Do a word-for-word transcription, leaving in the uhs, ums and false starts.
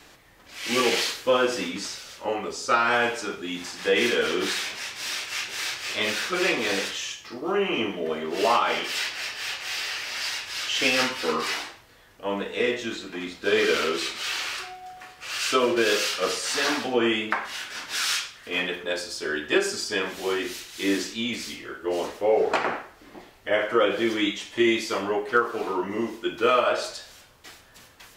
little fuzzies on the sides of these dados and putting an extremely light chamfer on the edges of these dados so that assembly and, if necessary, disassembly is easier going forward. After I do each piece, I'm real careful to remove the dust